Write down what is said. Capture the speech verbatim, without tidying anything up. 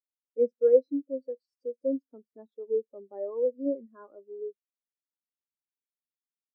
The inspiration for such systems comes naturally from biology and how evolution